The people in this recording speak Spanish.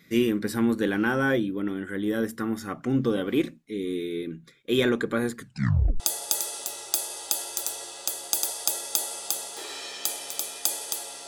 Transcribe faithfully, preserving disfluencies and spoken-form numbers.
Sí, empezamos de la nada y bueno, en realidad estamos a punto de abrir. Eh, ella lo que pasa es que